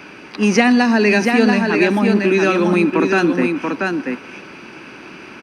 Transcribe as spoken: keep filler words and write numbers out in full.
Y ya en las alegaciones, ya en las alegaciones habíamos incluido algo muy importante. Muy importante.